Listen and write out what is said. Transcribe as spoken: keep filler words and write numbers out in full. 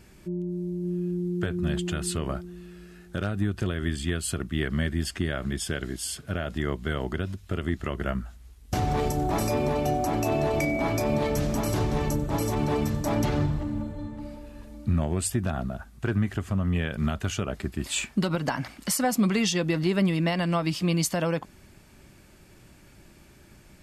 petnaest časova. Radio Televizija Srbije, medijski javni servis. Radio Beograd, prvi program. Novosti dana. Pred mikrofonom je Nataša Raketić. Dobar dan. Sve smo bliži objavljivanju imena novih ministara u Republike